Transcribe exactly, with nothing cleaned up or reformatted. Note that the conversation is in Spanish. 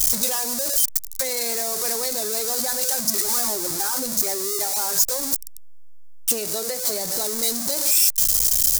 grande, pero, pero bueno, luego ya me cansé como de Bogotá, me fui a vivir a Pasto, que es donde estoy actualmente,